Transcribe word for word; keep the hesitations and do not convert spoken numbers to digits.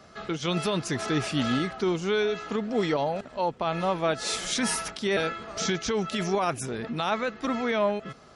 rządzących w tej chwili, którzy próbują opanować wszystkie przyczółki władzy. Nawet próbują